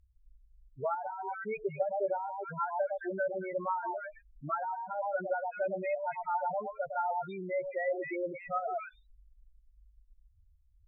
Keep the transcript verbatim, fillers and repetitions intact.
वाराणसी के दस राज घाटक पुनर्निर्माण मराठा संरक्षण में अठारहवीं शताब्दी में कैल गेल छल।